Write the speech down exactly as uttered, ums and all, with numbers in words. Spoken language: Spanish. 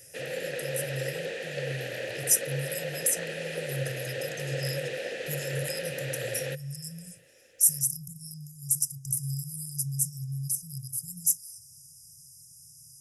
Se están perdiendo esas capacidades más elevadas que las